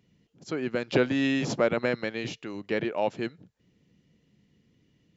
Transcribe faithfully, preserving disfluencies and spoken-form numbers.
So eventually Spider-Man managed to get it off him.